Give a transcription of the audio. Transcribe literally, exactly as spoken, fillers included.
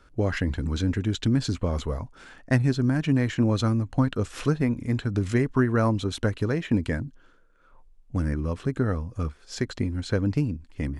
Washington was introduced to Missus Boswell, and his imagination was on the point of flitting into the vapory realms of speculation again, when a lovely girl of sixteen or seventeen came in.